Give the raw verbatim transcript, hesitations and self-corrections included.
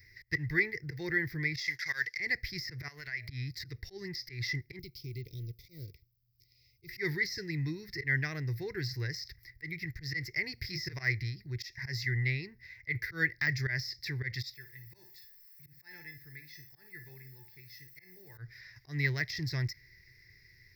Then bring the voter information card and a piece of valid I D to the polling station indicated on the card. If you have recently moved and are not on the voters list, then you can present any piece of I D which has your name and current address to register and vote. You can find out information on your voting location and more on the Elections Ontario